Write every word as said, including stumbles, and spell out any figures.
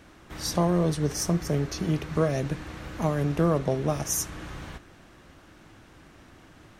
Sorrows with something to eat bread are endurable less.